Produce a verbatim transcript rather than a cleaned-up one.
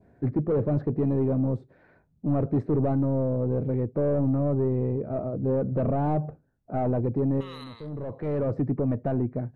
el tipo de fans que tiene, digamos, un artista urbano de reggaetón, ¿no? De, uh, de, de rap, a la que tiene, no sé, un rockero así tipo Metallica.